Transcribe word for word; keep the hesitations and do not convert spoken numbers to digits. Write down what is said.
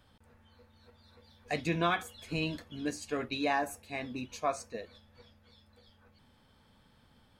I do not think Mister Diaz can be trusted.